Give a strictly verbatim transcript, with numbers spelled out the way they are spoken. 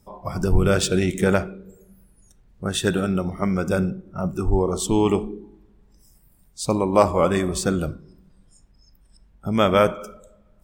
وحده لا شريك له، وأشهد أن محمدًا عبده ورسوله صلى الله عليه وسلم. أما بعد،